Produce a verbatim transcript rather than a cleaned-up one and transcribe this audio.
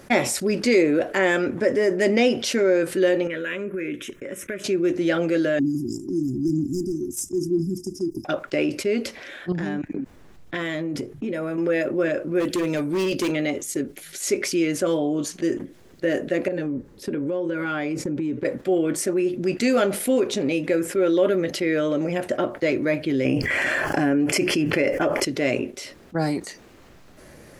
Yes, we do. Um, but the, the nature of learning a language, especially with the younger learners, you know, adults, is we have to keep it updated. Mm-hmm. Um, and, you know, and we're, we're, we're doing a reading and it's uh, six years old, that they're, they're going to sort of roll their eyes and be a bit bored. So we, we do, unfortunately, go through a lot of material and we have to update regularly um, to keep it up to date. Right.